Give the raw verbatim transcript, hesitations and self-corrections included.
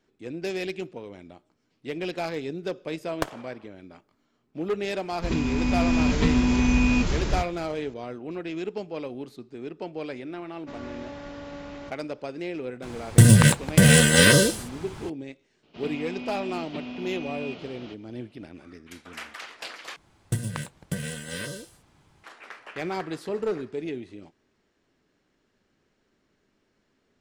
எந்த வேலைக்கும் போக வேண்டாம், எங்களுக்காக எந்த பைசாவும் சம்பாதிக்க வேண்டாம், முழு நேரமாக நீ எழுத்தாளனாகவே எழுத்தாளனாகவே வாழ், உன்னுடைய விருப்பம் போல ஊர் சுத்து, விருப்பம் போல என்ன வேணாலும் பண்ணுங்க. கடந்த பதினேழு வருடங்களாக துணையாக முழுக்குமே ஒரு எழுத்தாளனாக மட்டுமே வாழ வைக்கிற என்னுடைய மனைவிக்கு நான் நன்றி தெரிவிக்கிறேன். ஏன்னா அப்படி சொல்றது பெரிய விஷயம்.